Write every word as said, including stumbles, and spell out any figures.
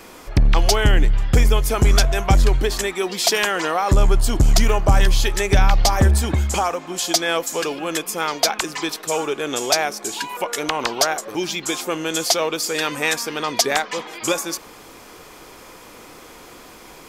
I'm wearing it. Please don't tell me nothing about your bitch, nigga. We sharing her. I love her too. You don't buy her shit, nigga. I buy her too. Powder blue Chanel for the wintertime. Got this bitch colder than Alaska. She fucking on a rapper. Bougie bitch from Minnesota say I'm handsome and I'm dapper. Blessings.